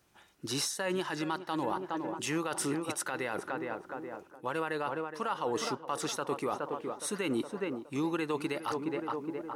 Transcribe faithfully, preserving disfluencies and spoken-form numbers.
実際に始まったのはじゅうがついつかである。我々がプラハを出発した時はすでに夕暮れ時であった。